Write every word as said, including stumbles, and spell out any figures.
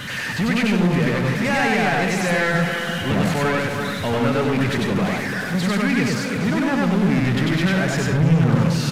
Do you return the movie? I go, yeah, yeah, it's there. Look for it. Oh, another week or two go by. Mister Rodriguez, we don't have a movie. Did you return it? I said, no.